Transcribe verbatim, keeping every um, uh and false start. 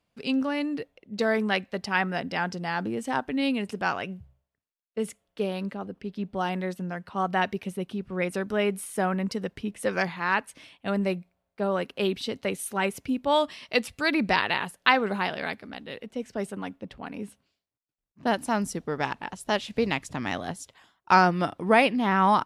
England during like the time that Downton Abbey is happening, and it's about like this gang called the Peaky Blinders, and they're called that because they keep razor blades sewn into the peaks of their hats, and when they go like ape shit, they slice people. It's pretty badass. I would highly recommend it. It takes place in like the twenties. That sounds super badass. That should be next on my list. Um, right now,